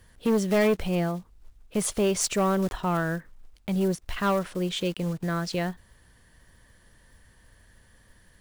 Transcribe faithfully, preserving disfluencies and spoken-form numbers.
He was very pale, his face drawn with horror, and he was powerfully shaken with nausea.